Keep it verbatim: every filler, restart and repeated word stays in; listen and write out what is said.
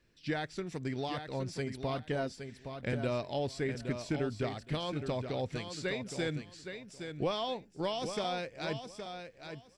Jackson from the Locked Jackson on Saints podcast, Saints podcast and uh, all saints considered dot com to talk all things Saints. And, well, Ross, well, I, I, Ross I, I